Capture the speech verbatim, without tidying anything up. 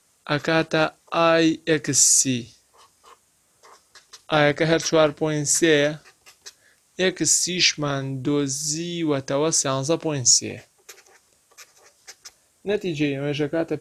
ئەکاتە ئای ئێکس سی ئایەکە هەر چوار پۆینت سێیە ئێکس سیشمان دۆزیوەتەوە سیانزە پۆینت سێ نەتیجەی ئەمەش ئەکاتە